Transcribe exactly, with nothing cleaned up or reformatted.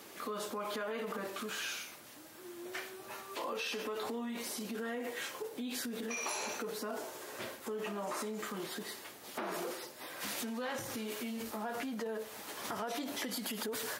correspond à carré, donc la touche, oh, je sais pas trop, X, Y, X ou Y, comme ça. Faudrait que je me renseigne pour les trucs. Donc voilà, c'était une rapide, un rapide petit tuto.